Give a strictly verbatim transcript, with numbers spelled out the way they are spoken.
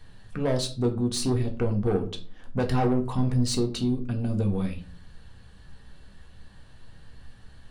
lost the goods you had on board, but I will compensate you another way.